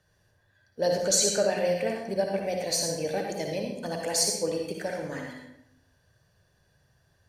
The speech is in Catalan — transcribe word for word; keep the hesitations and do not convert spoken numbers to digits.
L'educació que va rebre li va permetre ascendir ràpidament a la classe política romana.